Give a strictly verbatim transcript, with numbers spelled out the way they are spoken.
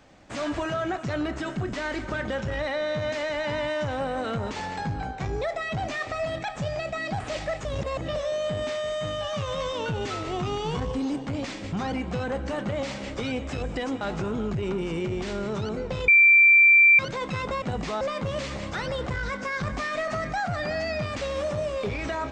సొంపులోన కన్ను చూపు జారి పడ్డదే కన్ను దాడి నాపలేక చిన్నదాని సిగ్గు చేదదే వదిలితే మరి దొరకదే ఈ చోటెం అగుంది అని తాహ తాహ తారముతూ ఉన్నది